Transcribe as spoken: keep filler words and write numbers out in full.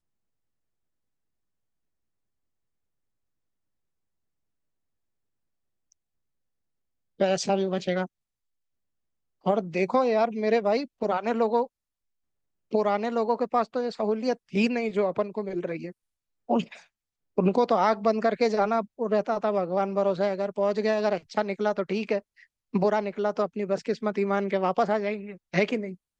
पैसा भी बचेगा। और देखो यार मेरे भाई, पुराने लोगों पुराने लोगों के पास तो ये सहूलियत थी नहीं जो अपन को मिल रही है। उन- उनको तो आंख बंद करके जाना रहता था, भगवान भरोसे अगर पहुंच गए, अगर अच्छा निकला तो ठीक है, बुरा निकला तो अपनी बदकिस्मती मान के वापस आ जाएंगे, है कि नहीं।